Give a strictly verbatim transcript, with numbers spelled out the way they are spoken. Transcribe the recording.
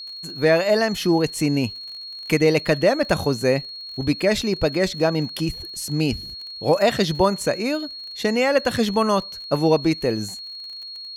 ויראה להם שהוא רציני. כדי לקדם את החוזה, הוא ביקש להיפגש גם עם כית סמית, רואה חשבון צעיר שניהל את החשבונות עבור הביטלס.